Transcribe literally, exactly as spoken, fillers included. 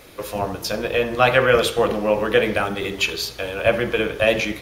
performance. And, and like every other sport in the world, we're getting down to inches. And every bit of edge you